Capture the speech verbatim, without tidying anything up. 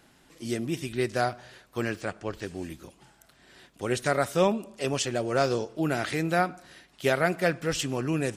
y en bicicleta con el transporte público. Por esta razón, hemos elaborado una agenda que arranca el próximo lunes